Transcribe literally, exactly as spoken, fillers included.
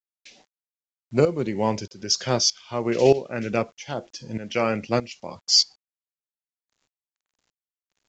Nobody wanted to discuss how we all ended up trapped in a giant lunchbox.